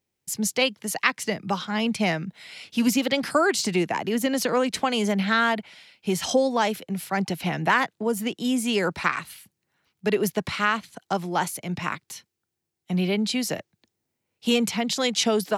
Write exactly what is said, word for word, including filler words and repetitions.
this mistake, this accident behind him. He was even encouraged to do that. He was in his early twenties and had his whole life in front of him. That was the easier path, but it was the path of less impact. And he didn't choose it. He intentionally chose the